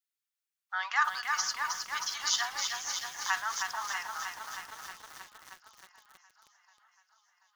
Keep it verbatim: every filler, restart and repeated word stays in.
Un garde vaisseau n'est-il jamais visible à l'instant même?